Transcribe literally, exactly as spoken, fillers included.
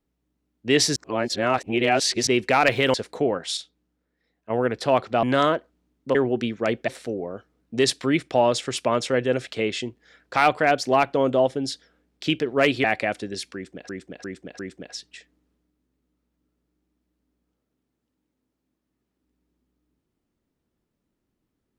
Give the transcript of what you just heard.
This is lines now. I can get out because they've got to hit us, of course. And we're going to talk about not, but we'll be right back for this brief pause for sponsor identification. Kyle Crabbs, Locked On Dolphins. Keep it right here back after this brief, me- brief, me- brief, me- brief message.